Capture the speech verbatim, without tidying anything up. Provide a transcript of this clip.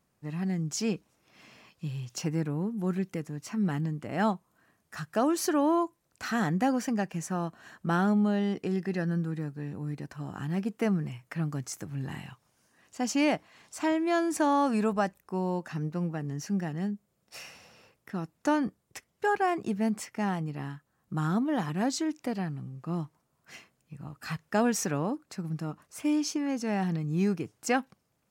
하는지 예, 제대로 모를 때도 참 많은데요. 가까울수록 다 안다고 생각해서 마음을 읽으려는 노력을 오히려 더 안 하기 때문에 그런 건지도 몰라요. 사실 살면서 위로받고 감동받는 순간은 그 어떤 특별한 이벤트가 아니라 마음을 알아줄 때라는 거, 이거 가까울수록 조금 더 세심해져야 하는 이유겠죠?